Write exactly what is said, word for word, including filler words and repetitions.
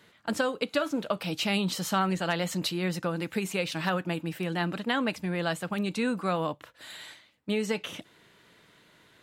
And so it doesn't, okay, change the songs that I listened to years ago and the appreciation of how it made me feel then, but it now makes me realise that when you do grow up, music